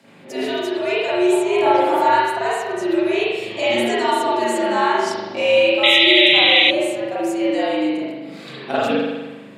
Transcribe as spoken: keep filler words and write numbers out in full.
Toujours du bruit, comme ici, dans le programme Station du bruit, et rester dans son personnage et continuer de travailler comme si de rien n'était. Alors, je